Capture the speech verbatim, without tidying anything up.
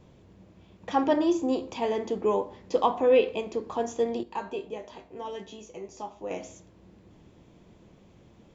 companies need talent to grow, to operate and to constantly update their technologies and softwares.